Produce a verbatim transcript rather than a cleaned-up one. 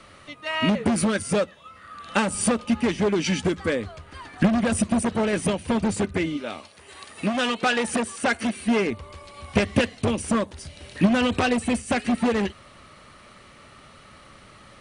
Nous besoin d'autres, à autres qui peut jouer le juge de paix. L'université, c'est pour les enfants de ce pays-là. Nous n'allons pas laisser sacrifier des têtes pensantes. Nous n'allons pas laisser sacrifier les...